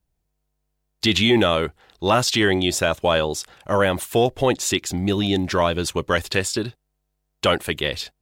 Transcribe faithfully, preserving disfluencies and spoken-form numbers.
Did you know, last year in New South Wales, around four point six million drivers were breath tested? Don't forget,